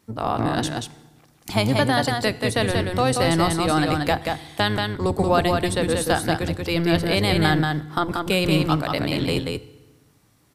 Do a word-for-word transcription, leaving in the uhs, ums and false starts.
myös. Hei, hypätään sitten kyselyn toiseen osioon, eli tämän lukuvuoden kyselyssä me kysyttiin myös enemmän Hamk Gaming Academyin liittyen